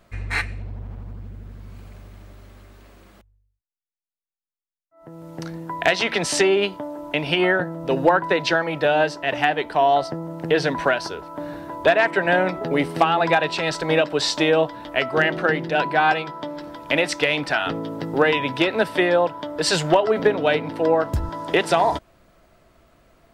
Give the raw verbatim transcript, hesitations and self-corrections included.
As you can see and hear, the work that Jeremy does at Havoc Calls is impressive. That afternoon, we finally got a chance to meet up with Steele at Grand Prairie Duck Guiding, and it's game time. Ready to get in the field. This is what we've been waiting for. It's on.